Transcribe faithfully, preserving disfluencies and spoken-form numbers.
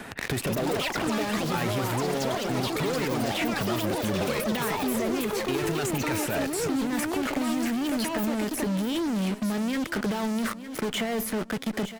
То есть оболочка, да. А его нутро, его начинка может быть любой. Да, и заметь. И это нас не касается. Насколько уязвимым становится гений в момент, когда у них случаются какие-то